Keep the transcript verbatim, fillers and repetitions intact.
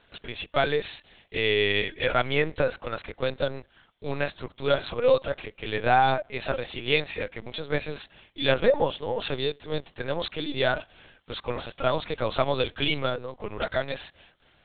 las principales eh, herramientas con las que cuentan una estructura sobre otra que, que le da esa resiliencia que muchas veces, y las vemos, ¿no? O sea, evidentemente tenemos que lidiar pues con los estragos que causamos del clima, ¿no? Con huracanes